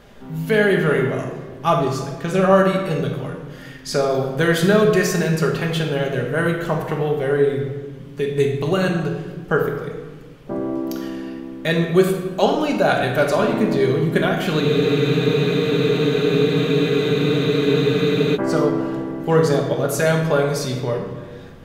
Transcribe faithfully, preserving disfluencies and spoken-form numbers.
Very, very well, obviously, because they're already in the court. So there's no dissonance or tension there. They're very comfortable, very, they, they blend perfectly. And with only that, if that's all you could do, you can actually... So, for example, let's say I'm playing a C chord.